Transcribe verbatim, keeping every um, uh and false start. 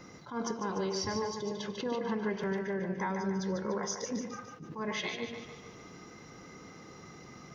Consequently, several students were killed, hundreds were injured, and thousands were arrested. What a shame.